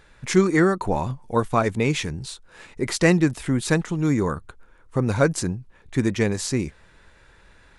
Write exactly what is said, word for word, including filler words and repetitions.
The true Iroquois, or Five Nations, extended through central New York from the Hudson to the Genesee.